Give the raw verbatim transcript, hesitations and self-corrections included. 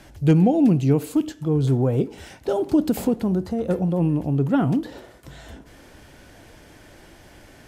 The moment your foot goes away, don't put the foot on the, ta uh, on, on, on the ground.